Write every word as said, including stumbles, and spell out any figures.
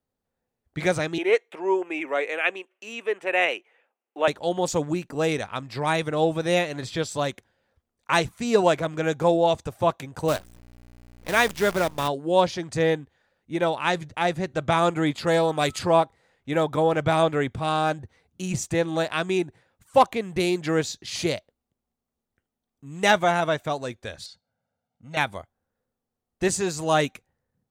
Because, I mean, it threw me right. And, I mean, even today, like almost a week later, I'm driving over there, and it's just like, I feel like I'm going to go off the fucking cliff. And I've driven up Mount Washington. You know, I've I've hit the Boundary Trail in my truck, you know, going to Boundary Pond, East Inlet. I mean, fucking dangerous shit. Never have I felt like this. Never. This is like,